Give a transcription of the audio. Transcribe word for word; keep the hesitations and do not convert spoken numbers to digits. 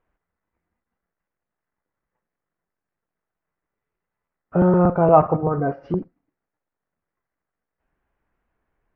Eh, kalau akomodasi,